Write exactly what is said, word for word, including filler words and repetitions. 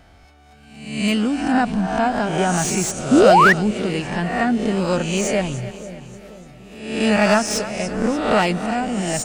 Nell'ultima puntata abbiamo assistito al debutto del cantante livornese Ain. Il ragazzo è pronto a entrare nella